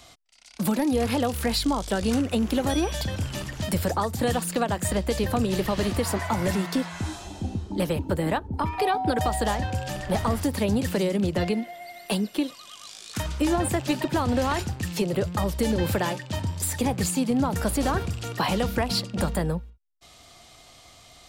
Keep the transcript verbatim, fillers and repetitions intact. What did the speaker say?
Hvordan gjør Hello Fresh matlagingen enkel og variert? Du får alt fra raske hverdagsretter til familiefavoritter som alle liker. Levert på døra, akkurat når det passer deg. Med alt du trenger for å gjøre middagen enkel. Uansett hvilke planer du har, finner du alltid noe for deg. Skreddersy din matkasse i dag på hello fresh punktum no.